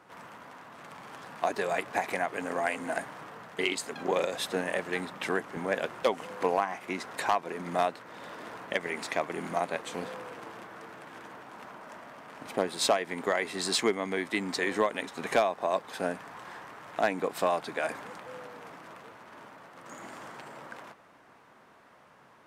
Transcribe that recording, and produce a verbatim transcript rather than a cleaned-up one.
I do hate packing up in the rain though. It is the worst, and everything's dripping wet. The dog's black, he's covered in mud. Everything's covered in mud actually. I suppose the saving grace is the swim I moved into is right next to the car park, so I ain't got far to go.